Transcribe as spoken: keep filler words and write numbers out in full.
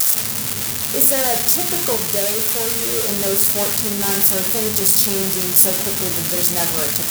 Is that a typical day for you in those fourteen months, or are things just changing so quickly that there's never a typical